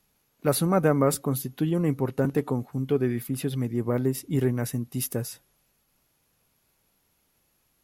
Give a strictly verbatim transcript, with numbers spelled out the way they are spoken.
La suma de ambas constituye un importante conjunto de edificios medievales y renacentistas.